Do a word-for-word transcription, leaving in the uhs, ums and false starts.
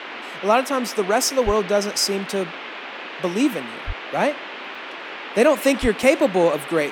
A lot of times the rest of the world doesn't seem to believe in you, right? They don't think you're capable of great